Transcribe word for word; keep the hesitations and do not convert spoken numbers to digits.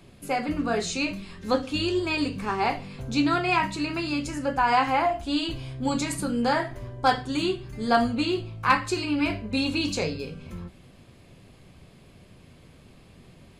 Seven वर्षीय वकील ने लिखा है, जिन्होंने एक्चुअली में ये चीज बताया है कि मुझे सुंदर, पतली, लंबी एक्चुअली में बीवी चाहिए।